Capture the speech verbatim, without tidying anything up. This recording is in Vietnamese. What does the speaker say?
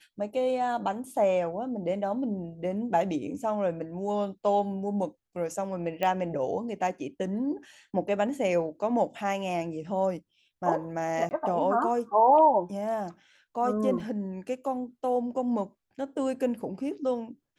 mấy cái à, bánh xèo á, mình đến đó mình đến bãi biển xong rồi mình mua tôm mua mực rồi xong rồi mình ra mình đổ, người ta chỉ tính một cái bánh xèo có một hai ngàn gì thôi, mà Ủa, mà rẻ vậy trời ơi hả? coi Ồ, nha, coi trên ừ. hình cái con tôm con mực nó tươi kinh khủng khiếp luôn.